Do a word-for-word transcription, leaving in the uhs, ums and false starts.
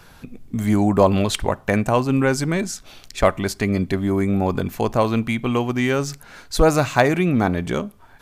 viewed almost what ten thousand resumes, shortlisting, interviewing more than four thousand people over the years. So as a hiring manager,